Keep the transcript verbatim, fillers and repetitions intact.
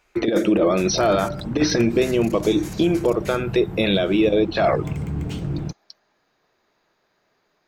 literatura avanzada desempeña un papel importante en la vida de Charlie.